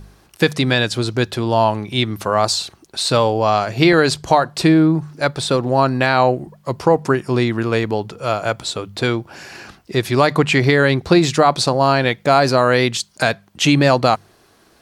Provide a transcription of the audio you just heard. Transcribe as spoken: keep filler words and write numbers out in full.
fifty minutes was a bit too long even for us. So uh, here is part two, episode one, now appropriately relabeled uh, episode two. If you like what you're hearing, please drop us a line at guysrage at gmail dot com.